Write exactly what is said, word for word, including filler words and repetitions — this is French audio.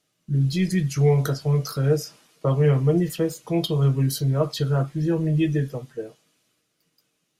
Le dix-huit juin quatre-vingt-treize parut un manifeste contre-révolutionnaire tiré à plusieurs milliers d'exemplaires.